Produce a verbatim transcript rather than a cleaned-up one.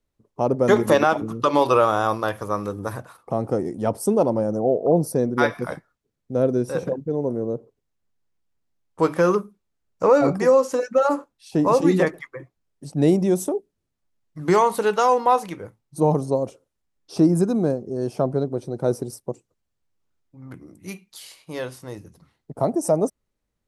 Harbiden Çok dediğim fena bir gibi. kutlama olur ama ya onlar kazandığında. Kanka yapsınlar ama yani o on senedir yaklaşık Kanka, neredeyse evet. şampiyon olamıyorlar. Bakalım. Ama bir Kanka on sene daha şey, şeyi bak, olmayacak gibi. neyi diyorsun? Bir on sene daha olmaz gibi. Zor zor. Şey izledin mi e, şampiyonluk maçını Kayserispor? İlk yarısını izledim. Kanka sen nasıl